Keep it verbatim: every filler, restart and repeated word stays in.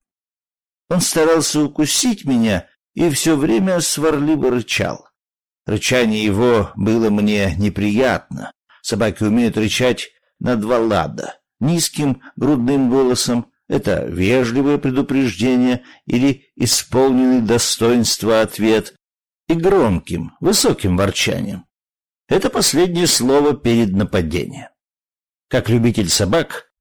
Он старался укусить меня и все время сварливо рычал. Рычание его было мне неприятно. Собаки умеют рычать на два лада. Низким грудным голосом — это вежливое предупреждение или исполненный достоинства ответ, и громким, высоким ворчанием — это последнее слово перед нападением. Как любитель собак,